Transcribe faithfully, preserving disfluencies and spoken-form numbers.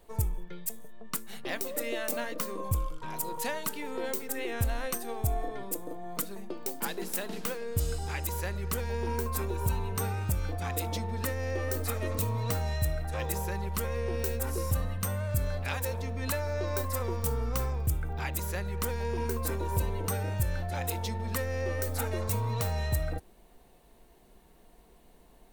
Every day and night too. I go thank you every day and night too. I dey celebrate, I dey celebrate too. I dey jubilate too. I dey celebrate, I dey jubilate too. I dey celebrate too. I dey jubilate too.